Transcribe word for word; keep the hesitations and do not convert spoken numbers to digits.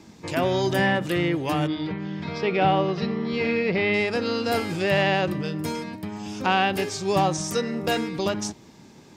Killed everyone. Seagulls in New Haven, the vermin, and it's worse than Ben Blitz.